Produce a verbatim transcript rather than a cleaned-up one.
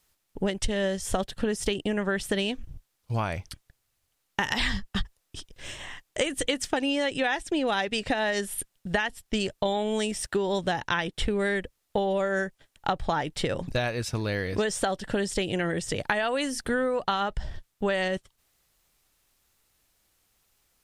went to South Dakota State University. Why? Uh, it's it's funny that you asked me why, because that's the only school that I toured or applied to. That is hilarious. Was South Dakota State University. I always grew up with